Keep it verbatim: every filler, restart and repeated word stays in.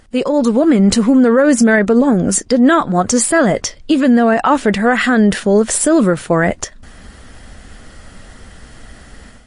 The old woman to whom the rosemary belongs did not want to sell it, even though I offered her a handful of silver for it.